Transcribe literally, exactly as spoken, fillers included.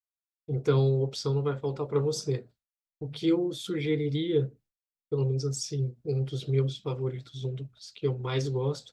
Então, opção não vai faltar para você. O que eu sugeriria, pelo menos assim, um dos meus favoritos, um dos que eu mais gosto,